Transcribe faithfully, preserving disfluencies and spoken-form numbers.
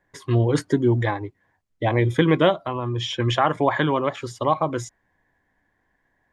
اسمه قسط بيوجعني. يعني الفيلم ده انا مش مش عارف هو حلو ولا وحش الصراحه، بس